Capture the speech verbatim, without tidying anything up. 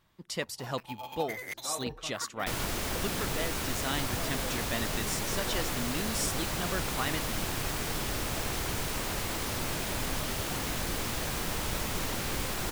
tips to help you both sleep just right. Look for beds designed with temperature benefits, such as the new Sleep Number Climate.